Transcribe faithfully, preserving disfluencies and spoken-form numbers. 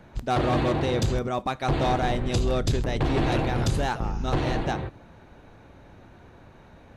Дорогу ты выбрал, по которой не лучше дойти до конца. Но это